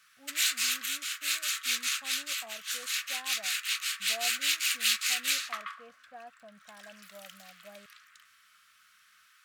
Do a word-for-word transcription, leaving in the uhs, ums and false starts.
उनी BBC symphony orchestra र Berlin symphony orchestra सञ्चालन गर्न गए।